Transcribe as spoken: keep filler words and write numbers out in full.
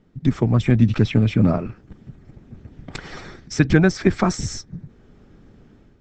de formation et d'éducation nationale. Cette jeunesse fait face